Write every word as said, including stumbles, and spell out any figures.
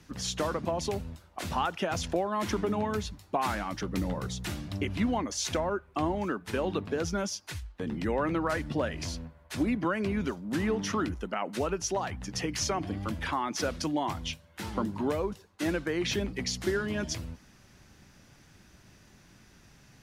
Startup Hustle, a podcast for entrepreneurs by entrepreneurs. If you want to start, own, or build a business, then you're in the right place. We bring you the real truth about what it's like to take something from concept to launch, from growth, innovation, experience,